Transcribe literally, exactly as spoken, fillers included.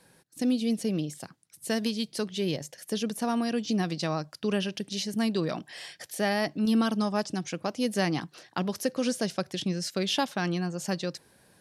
Chcę mieć więcej miejsca. Chcę wiedzieć, co gdzie jest. Chcę, żeby cała moja rodzina wiedziała, które rzeczy gdzie się znajdują. Chcę nie marnować na przykład jedzenia. Albo chcę korzystać faktycznie ze swojej szafy, a nie na zasadzie od